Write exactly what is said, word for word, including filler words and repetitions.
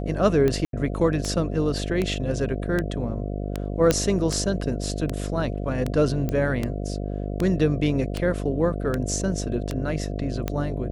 In others, he had recorded some illustration as it occurred to him, or a single sentence stood flanked by a dozen variants, Wyndham being a careful worker and sensitive to niceties of language.